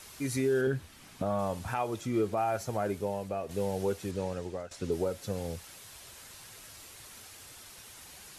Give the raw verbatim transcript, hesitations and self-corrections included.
easier? Um, how would you advise somebody going about doing what you're doing in regards to the webtoon?